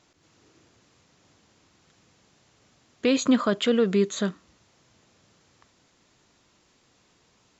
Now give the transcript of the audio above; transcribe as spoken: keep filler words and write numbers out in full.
песня хочу любится